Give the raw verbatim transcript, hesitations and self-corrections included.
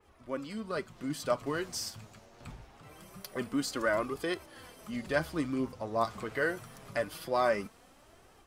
when you like boost upwards and boost around with it, you definitely move a lot quicker, and flying